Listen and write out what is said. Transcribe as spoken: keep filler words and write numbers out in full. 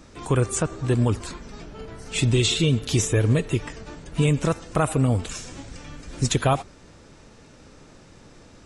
Curățat de mult. Și deși e închis hermetic, e intrat praf înăuntru. Zice că